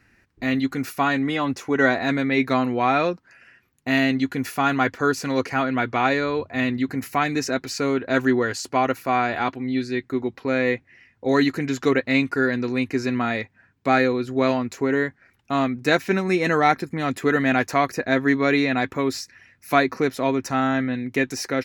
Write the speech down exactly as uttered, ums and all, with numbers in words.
And you can find me on Twitter at M M A Gone Wild. And you can find my personal account in my bio. And you can find this episode everywhere. Spotify, Apple Music, Google Play. Or you can just go to Anchor, and the link is in my bio as well on Twitter. Um, definitely interact with me on Twitter, man. I talk to everybody, and I post fight clips all the time and get discussion